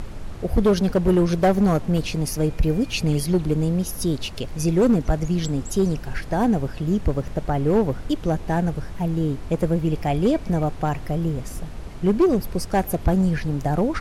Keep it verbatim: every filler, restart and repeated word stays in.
У художника были уже давно отмечены свои привычные излюбленные местечки – зеленые подвижные тени каштановых, липовых, тополевых и платановых аллей этого великолепного парка леса. Любил он спускаться по нижним дорожкам